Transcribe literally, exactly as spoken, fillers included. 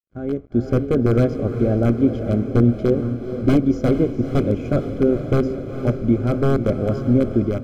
Hired to settle the rest of their luggage and furniture, they decided to take a short tour first of the harbour that was near to their